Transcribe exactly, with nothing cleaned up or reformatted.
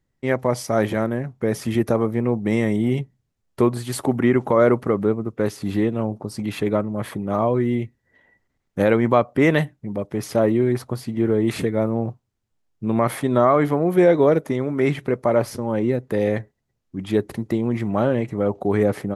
Ia passar já, né? O P S G tava vindo bem aí. Todos descobriram qual era o problema do P S G, não consegui chegar numa final e era o Mbappé, né? O Mbappé saiu e eles conseguiram aí chegar no, numa final e vamos ver agora. Tem um mês de preparação aí até o dia trinta e um de maio, né? Que vai ocorrer a final